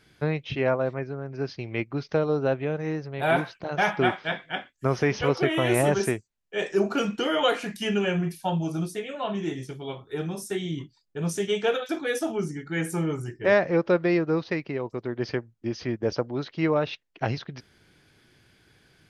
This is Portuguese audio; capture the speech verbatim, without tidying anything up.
ela é mais ou menos assim, me gusta los aviones, me Ah, gustas tu. Não sei se eu você conheço, mas conhece. é, o cantor eu acho que não é muito famoso. Eu não sei nem o nome dele. Se eu falar, eu não sei, eu não sei quem canta, mas eu conheço a música, conheço a música. É, eu também, eu não sei quem é o cantor desse, desse, dessa música e eu acho, arrisco